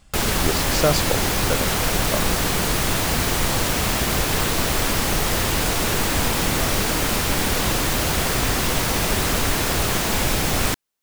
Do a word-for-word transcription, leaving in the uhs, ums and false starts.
be a successful pivot.